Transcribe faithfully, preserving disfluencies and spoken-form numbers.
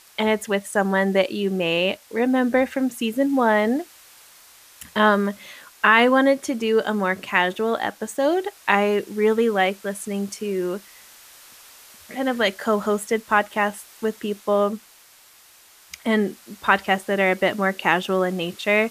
and it's with someone that you may remember from season one. Um, I wanted to do a more casual episode. I really like listening to kind of like co-hosted podcasts with people and podcasts that are a bit more casual in nature.